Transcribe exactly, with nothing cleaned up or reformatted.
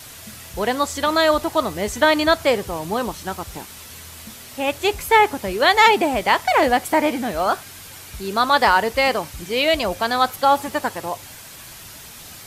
俺の知らない男の飯代になっているとは思いもしなかったよ。ケチくさいこと言わないで、だから浮気されるのよ。今まである程度自由にお金は使わせてたけど、